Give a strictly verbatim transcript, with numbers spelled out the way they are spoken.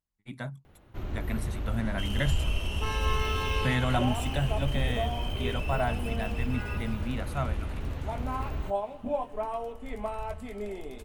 ahorita, ya que necesito generar ingresos. Pero la música es lo que quiero para el final de mi, de mi vida, ¿sabes? Lo que คณะของพวกเราที่มาที่นี่